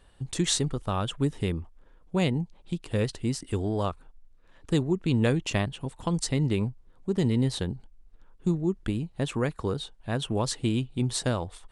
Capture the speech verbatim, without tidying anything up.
to sympathize with him when he cursed his ill luck. There would be no chance of contending with an innocent who would be as reckless as was he himself.